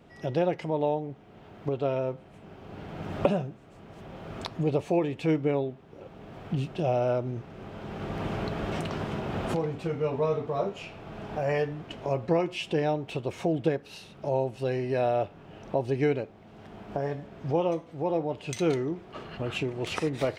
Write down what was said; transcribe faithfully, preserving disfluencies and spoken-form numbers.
And then I come along with a with a forty-two mil um, forty-two mil rotor broach, and I broached down to the full depth of the uh, of the unit. And what I what I want to do, actually we'll swing back